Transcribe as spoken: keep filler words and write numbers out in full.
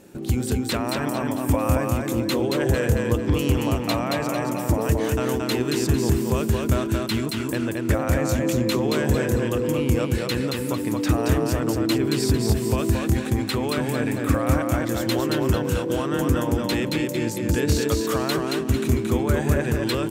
Use a dime, I'm a five, you can go ahead. Look me in my eyes, I'm fine. I don't give a single fuck about you and the guys. You can go ahead and look me up in the fucking times. I don't give a single fuck. You can go ahead and cry. I just wanna know, wanna know, baby, is this a crime? You can go ahead and look